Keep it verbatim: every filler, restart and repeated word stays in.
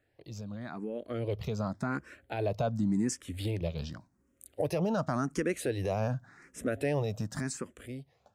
Ils aimeraient avoir un représentant à la table des ministres qui vient de la région. On termine en parlant de Québec solidaire. Ce matin, on a été très surpris